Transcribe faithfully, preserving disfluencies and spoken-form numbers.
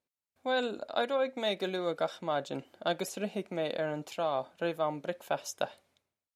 Well, I roig mé go luath gach maidin, agus rithig mé ar an trá roimh am bricfeasta.